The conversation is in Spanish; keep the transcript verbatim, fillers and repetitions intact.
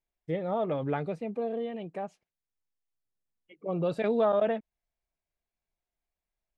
Sí, no, los blancos siempre ríen en casa. Y con doce jugadores,